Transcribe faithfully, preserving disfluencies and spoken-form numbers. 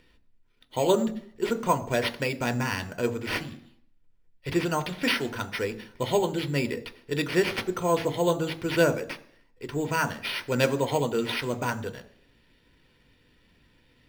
Holland is a conquest made by man over the sea. It is an artificial country. The Hollanders made it. It exists because the Hollanders preserve it. It will vanish whenever the Hollanders shall abandon it.